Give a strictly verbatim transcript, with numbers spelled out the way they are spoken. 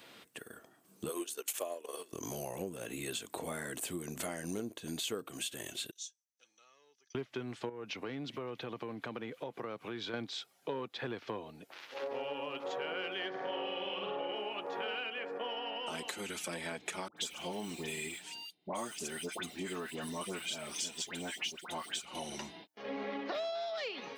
Those that follow the moral that he has acquired through environment and circumstances. And now the Clifton Forge Waynesboro Telephone Company Opera presents Au Telephone. Au Telephone, Au Telephone. I could if I had Cox at home, Dave. Arthur, the computer at your mother's house, has connected to Cox at home.